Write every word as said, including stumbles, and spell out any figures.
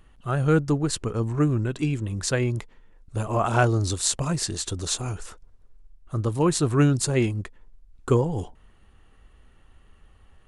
I heard the whisper of Rune at evening saying, "There are islands of spices to the south," and the voice of Rune saying, "Go."